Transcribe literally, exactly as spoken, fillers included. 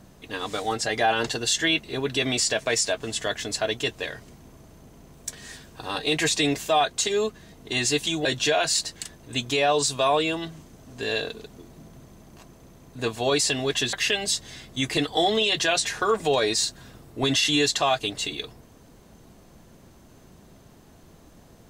now, but once I got onto the street, it would give me step-by-step instructions how to get there. Uh, interesting thought too is if you adjust the Gale's volume, the the voice in which is actions, you can only adjust her voice when she is talking to you.